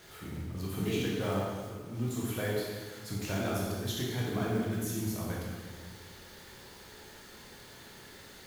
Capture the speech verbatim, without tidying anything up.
Also für mich steckt da nur so vielleicht so ein kleiner, also es steckt halt im allem eine Beziehungsarbeit.